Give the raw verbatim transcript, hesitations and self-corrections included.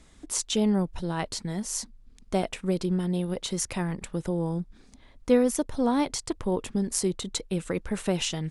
It's general politeness, that ready money which is current with all. There is a polite deportment suited to every profession,